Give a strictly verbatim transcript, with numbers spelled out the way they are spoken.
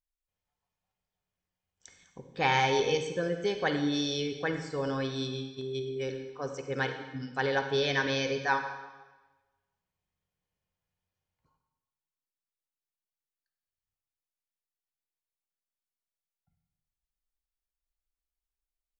Ok, e secondo te quali, quali sono i, le cose che mari- vale la pena, merita?